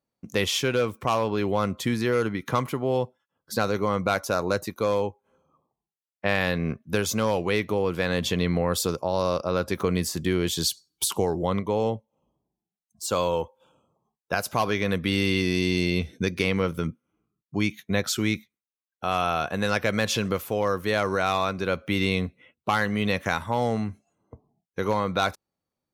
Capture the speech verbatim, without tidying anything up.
They should have probably won two zero to be comfortable, because now they're going back to Atletico, and there's no away goal advantage anymore. So all Atletico needs to do is just score one goal. So that's probably going to be the game of the week next week. Uh, and then, like I mentioned before, Villarreal ended up beating Bayern Munich at home. They're going back